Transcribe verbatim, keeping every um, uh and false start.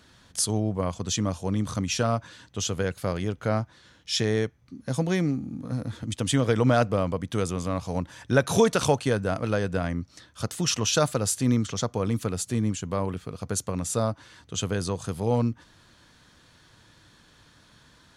עצרו בחודשים האחרונים חמישה תושבי הכפר ירקה, ש... איך אומרים, משתמשים הרי לא מעט בביטוי הזה בזמן האחרון, לקחו את החוק יד... לידיים, חטפו שלושה פלסטינים, שלושה פועלים פלסטינים שבאו לחפש פרנסה, תושבי אזור חברון.